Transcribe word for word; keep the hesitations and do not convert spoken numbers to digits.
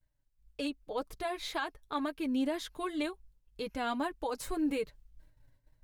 এই পদটার স্বাদ আমাকে নিরাশ করলেও এটা আমার পছন্দের।